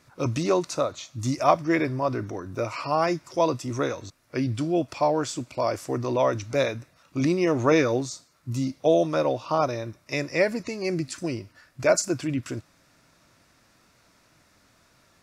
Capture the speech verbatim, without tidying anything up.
A B L Touch, the upgraded motherboard, the high quality rails, a dual power supply for the large bed, linear rails, the all metal hot end, and everything in between. That's the three D print.